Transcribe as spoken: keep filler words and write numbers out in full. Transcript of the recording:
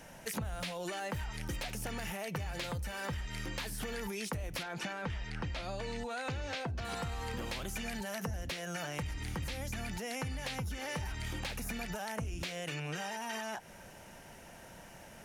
It's my whole life, stuck inside my head, got no time. I just wanna reach that prime time. Oh, oh, oh. Don't wanna see another daylight. There's no day, night, yeah. I can see my body getting light.